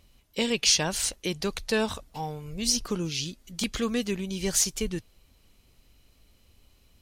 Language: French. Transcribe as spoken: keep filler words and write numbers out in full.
Eric Schaff est docteur en musicologie, diplômé de l'université de